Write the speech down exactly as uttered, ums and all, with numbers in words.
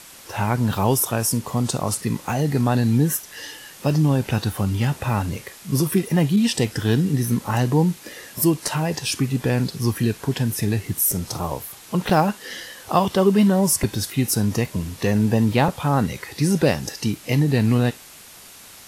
Tagen rausreißen konnte aus dem allgemeinen Mist, war die neue Platte von Japanik. So viel Energie steckt drin in diesem Album, so tight spielt die Band, so viele potenzielle Hits sind drauf. Und klar, auch darüber hinaus gibt es viel zu entdecken, denn wenn Japanik, diese Band, die Ende der Nuller